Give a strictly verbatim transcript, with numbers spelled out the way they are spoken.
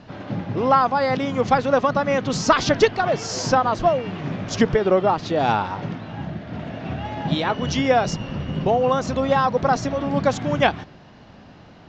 Lá vai Elinho, faz o levantamento. Sacha de cabeça nas mãos de Pedro Garcia. Iago Dias. Bom lance do Iago para cima do Lucas Cunha.